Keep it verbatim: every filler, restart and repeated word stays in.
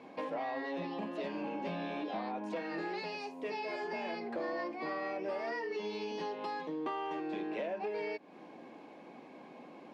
frolicked in the autumn mist in the land called Honolulu. Together